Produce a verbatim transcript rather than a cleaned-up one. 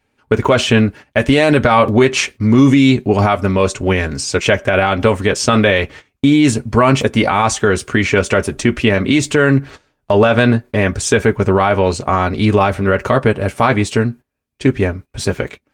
with a question at the end about which movie will have the most wins. So check that out. And don't forget, Sunday, E's Brunch at the Oscars pre-show starts at two p.m. Eastern, eleven a.m. Pacific, with Arrivals on E! Live from the Red Carpet at five Eastern, two p.m. Pacific.